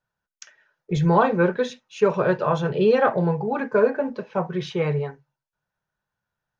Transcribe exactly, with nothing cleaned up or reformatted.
Us meiwurkers sjogge it as in eare om in goede keuken te fabrisearjen.